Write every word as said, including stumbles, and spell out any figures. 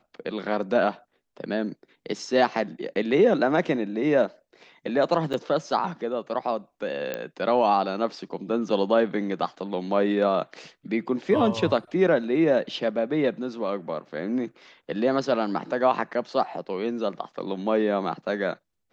الغردقة، تمام، الساحل، اللي هي الأماكن اللي هي اللي هي تروح تتفسح كده، تروح ت- تروق على نفسكم، تنزلوا دايفنج تحت المية. بيكون في أنشطة اه. كتيرة اللي هي شبابية بنسبة أكبر، فاهمني؟ اللي هي مثلا محتاجة واحد كاب صحته وينزل تحت المية، محتاجة